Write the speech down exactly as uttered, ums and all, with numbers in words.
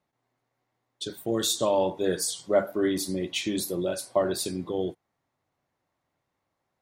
To forestall this, referees may choose the less partisan goal.